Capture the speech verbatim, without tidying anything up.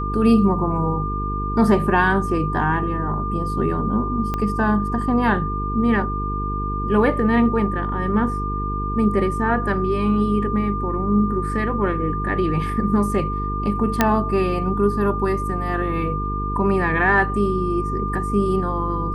turismo como, no sé, Francia, Italia, pienso yo, ¿no? Así que está, está genial. Mira, lo voy a tener en cuenta. Además, me interesaba también irme por un crucero por el Caribe. No sé, he escuchado que en un crucero puedes tener eh, comida gratis, eh, casinos